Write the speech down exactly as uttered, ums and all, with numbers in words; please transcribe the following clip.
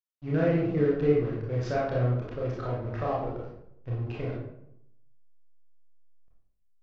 Uniting here at daybreak, they sat down at the place called Metropolis in camp.